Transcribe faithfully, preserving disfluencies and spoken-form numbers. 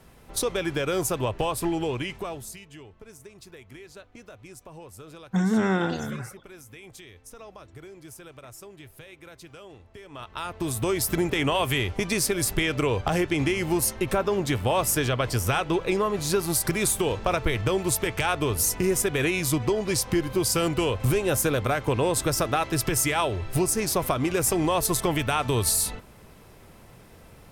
Sob a liderança do apóstolo Lorico Alcídio, presidente da igreja, e da bispa Rosângela Cristina, ah. vice-presidente. Será uma grande celebração de fé e gratidão. Tema Atos dois, trinta e nove. E disse-lhes Pedro: arrependei-vos e cada um de vós seja batizado em nome de Jesus Cristo para perdão dos pecados e recebereis o dom do Espírito Santo. Venha celebrar conosco essa data especial. Você e sua família são nossos convidados.